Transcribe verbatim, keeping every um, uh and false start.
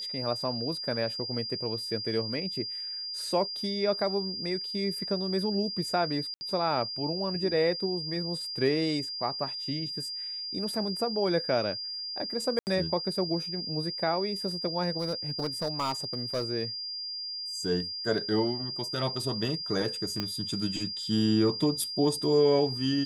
em relação à música, né? Acho que eu comentei pra você anteriormente. Só que eu acabo meio que ficando no mesmo loop, sabe? Eu escuto, sei lá, por um ano direto, os mesmos três, quatro artistas, e não sai muito dessa bolha, cara. Aí eu queria saber, né, Sim. qual que é o seu gosto de musical e se você tem alguma recomenda- recomendação massa pra me fazer. Sei. Cara, eu me considero uma pessoa bem eclética, assim, no sentido de que eu tô disposto a ouvir